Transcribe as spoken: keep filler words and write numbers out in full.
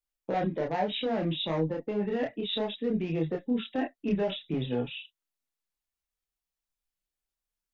Planta baixa amb sòl de pedra i sostre amb bigues de fusta i dos pisos.